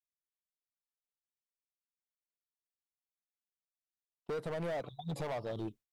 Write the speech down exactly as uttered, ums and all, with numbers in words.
كده تمانية تمانية سبعة تقريبا.